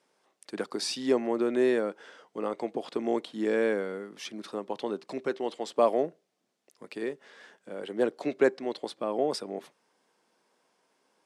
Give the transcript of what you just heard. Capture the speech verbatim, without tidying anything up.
C'est-à-dire que si à un moment donné, euh, on a un comportement qui est, euh, chez nous, très important d'être complètement transparent, okay, euh, j'aime bien le complètement transparent, ça m'en